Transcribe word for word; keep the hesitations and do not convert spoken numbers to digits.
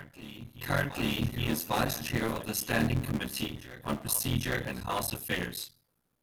Currently, he is Vice Chair of the Standing Committee on Procedure and House Affairs.